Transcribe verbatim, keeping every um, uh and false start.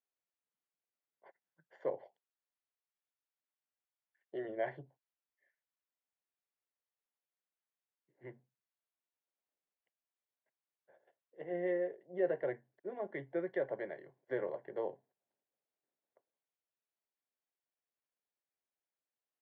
そう。意味ない。うん。ええ、いやだから、うまくいった時は食べないよ。ゼロだけど。